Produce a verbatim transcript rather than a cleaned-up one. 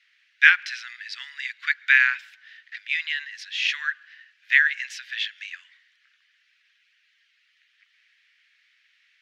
Baptism is only a quick bath. Communion is a short, very insufficient meal.